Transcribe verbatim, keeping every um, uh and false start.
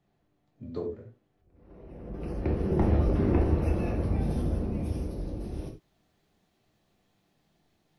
Добре.